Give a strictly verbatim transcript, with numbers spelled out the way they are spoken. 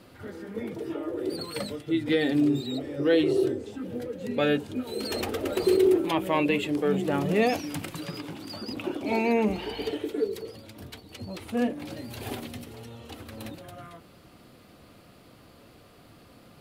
He's getting raised by the, my foundation birds down here. Mm. That's it.